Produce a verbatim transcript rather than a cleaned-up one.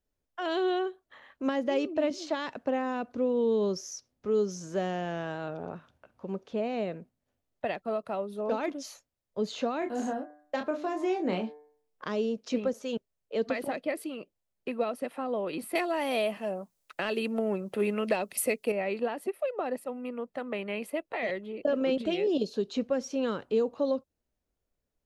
Ah, mas daí para Menina. chá, para pros, pros, ah, como que é? Pra colocar os outros. Shorts, os shorts, Aham. dá para fazer, né? Aí, tipo Sim. assim, eu tô Mas só falando, que assim, igual você falou, e se ela erra ali muito e não dá o que você quer? Aí lá se for embora, só um minuto também, né? Aí você perde o também dia. tem isso, tipo assim, ó, eu coloquei